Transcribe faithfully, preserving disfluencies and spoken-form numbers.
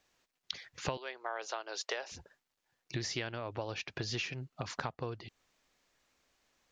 Following Maranzano's death, Luciano abolished the position of Capo di